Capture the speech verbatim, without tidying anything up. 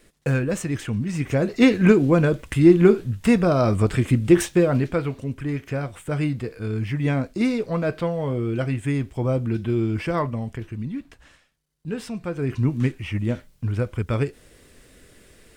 euh, la sélection musicale et le one-up qui est le débat. Votre équipe d'experts n'est pas au complet car Farid, euh, Julien et on attend euh, l'arrivée probable de Charles dans quelques minutes ne sont pas avec nous, mais Julien nous a préparé